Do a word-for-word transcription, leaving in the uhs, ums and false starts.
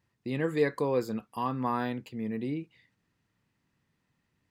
The Inner Vehicle is an online community